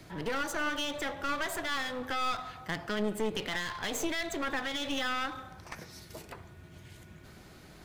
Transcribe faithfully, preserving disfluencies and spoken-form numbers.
無料送迎直行バスが運行。学校に着いてから美味しいランチも食べれるよ。